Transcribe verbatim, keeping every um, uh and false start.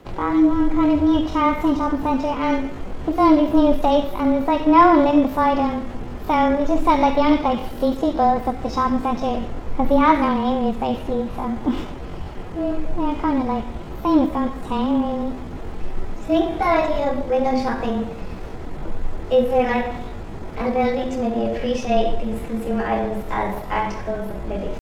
starting one kind of new cast in shopping centre, and he's on these new estates, and there's like no one living beside him. So we just said like the only place to see people is up the shopping centre, because he has no neighbours basically. So yeah, yeah, kind of like same as going to town really. I think the idea of window shopping, is there like an ability to maybe appreciate these consumer items as articles of living?